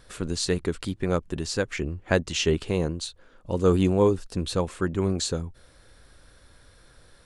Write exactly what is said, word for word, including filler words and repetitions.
for the sake of keeping up the deception, had to shake hands, although he loathed himself for doing so.